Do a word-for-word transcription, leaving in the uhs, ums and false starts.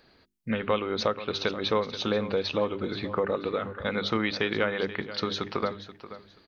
Me ei palu ju sakslastel või soomlastel enda eest laulupidusid korraldada ja suviseid jaanilepkeid suitsutada.